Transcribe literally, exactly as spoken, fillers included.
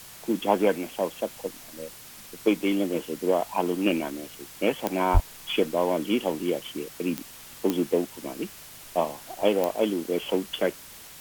ခုကြားကြတဲ့ဆောက်ဆက်ခွင့်လည်းပိတ်သိမ်းလို့ဆိုတော့အားလုံးနဲ့နာမယ်ဆိုအဲဆန္ဒရှစ်ပေါင်း၄ထောင်လေးရာရှိတယ်အဲ့ဒီပုံစုသုံးခုပါလေဟောအဲ့တော့အဲ့လိုပဲဆုံးဖြတ်